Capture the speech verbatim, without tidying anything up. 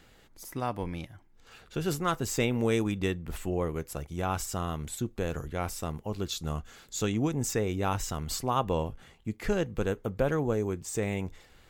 Slabomir. So this is not the same way we did before, where it's like ja sam super or ja sam odlično. So you wouldn't say ja sam slabo. You could, but a, a better way would saying